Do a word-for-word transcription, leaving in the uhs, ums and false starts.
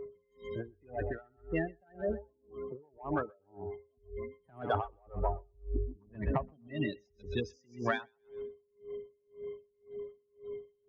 Does it feel like your own skin, kind of? It's a little warmer than home. Kind of like a hot water ball. Within a couple minutes of just seeing wrath